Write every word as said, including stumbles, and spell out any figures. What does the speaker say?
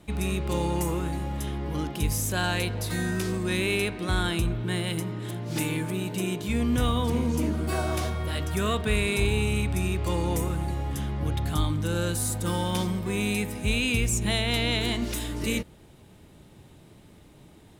Baby boy will give sight to a blind man. Mary, did you know, did you know that your baby boy would calm the storm with his hand? Did